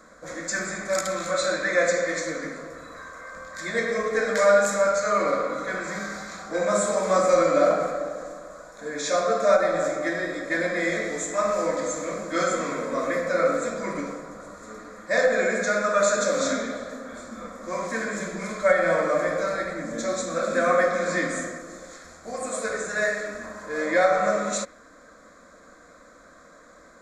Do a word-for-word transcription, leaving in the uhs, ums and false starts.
İlçemiz imkanlarımız başarıyla gerçekleştirdik. Yine Korkuteli Mahalle sanatçılar olarak ülkemizin olmazsa olmazlarından e, şanlı tarihimizin gele, geleneği Osmanlı ordusunun göz nuru olan mehterhamızı kurduk. Her birimiz canla başla çalışıp Korkutelimizin gurur kaynağı olan mehterham ekibimizin çalışmalarını devam ettireceğiz. Bu hususta bizlere e, yardımlarını